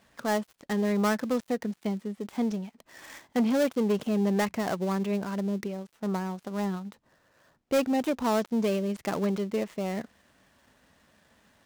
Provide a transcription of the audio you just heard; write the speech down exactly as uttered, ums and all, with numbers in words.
quest and the remarkable circumstances attending it, and Hillerton became the mecca of wandering automobiles for miles around. Big metropolitan dailies got wind of the affair,